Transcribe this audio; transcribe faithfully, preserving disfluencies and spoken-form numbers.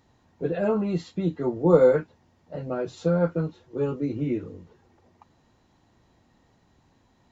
But only speak a word, and my servant will be healed.